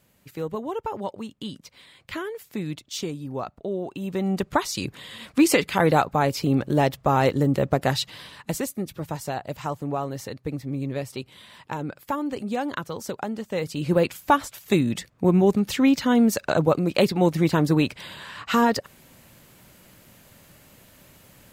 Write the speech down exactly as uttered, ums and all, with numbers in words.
feel, but what about what we eat? Can food cheer you up or even depress you? Research carried out by a team led by Linda Bagash, Assistant Professor of Health and Wellness at Binghamton University, um, found that young adults, so under thirty, who ate fast food, were more than three times, uh, well, ate it more than three times a week, had